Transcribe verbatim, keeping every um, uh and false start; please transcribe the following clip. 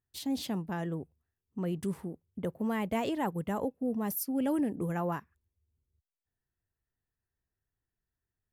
shanshanbalo mai duhu da kuma da'ira guda uku masu launin ɗorawa.